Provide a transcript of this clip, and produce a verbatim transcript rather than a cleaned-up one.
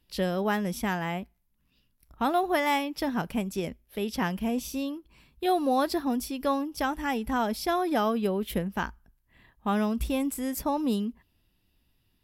折弯了下来。黄龙回来正好看见，非常开心，又磨着洪七公教他一套逍遥游拳法。黄龙天资聪明，